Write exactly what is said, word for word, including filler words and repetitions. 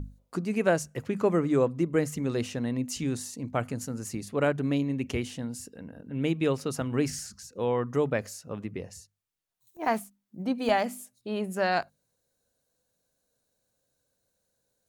Could you give us a quick overview of deep brain stimulation and its use in Parkinson's disease? What are the main indications and, and maybe also some risks or drawbacks of D B S? Yes, D B S is a